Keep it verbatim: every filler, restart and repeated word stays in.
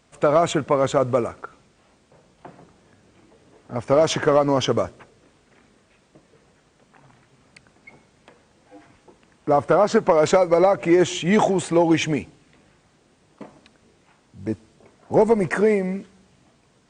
ההפטרה של פרשת בלק. ההפטרה שקראנו השבת. להפטרה של פרשת בלק יש ייחוס לא רשמי. ברוב המקרים